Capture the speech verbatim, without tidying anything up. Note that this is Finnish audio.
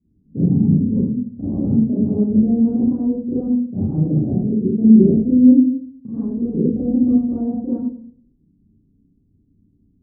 lasten oleminen alkoi häirittyä ja aika nopeasti sitten pyydettiin hääklubi yhteisökokkaajaksi ja